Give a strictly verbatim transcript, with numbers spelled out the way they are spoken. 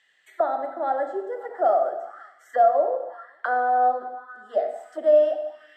pharmacology difficult. So, um, yes, today